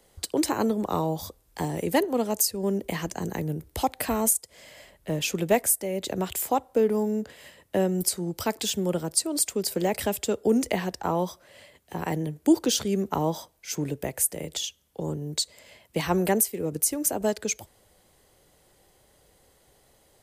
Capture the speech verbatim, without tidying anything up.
unter anderem auch äh, Eventmoderation, er hat einen eigenen Podcast, äh, Schule Backstage, er macht Fortbildungen ähm, zu praktischen Moderationstools für Lehrkräfte und er hat auch äh, ein Buch geschrieben, auch Schule Backstage. Und wir haben ganz viel über Beziehungsarbeit gesprochen.